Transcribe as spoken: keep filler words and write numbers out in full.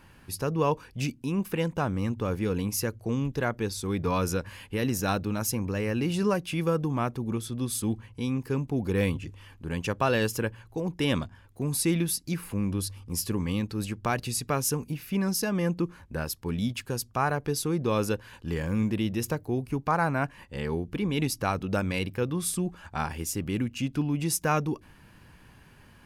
Estadual de Enfrentamento à Violência contra a Pessoa Idosa, realizado na Assembleia Legislativa do Mato Grosso do Sul, em Campo Grande, durante a palestra com o tema Conselhos e Fundos, Instrumentos de Participação e Financiamento das Políticas para a Pessoa Idosa. Leandre destacou que o Paraná é o primeiro estado da América do Sul a receber o título de estado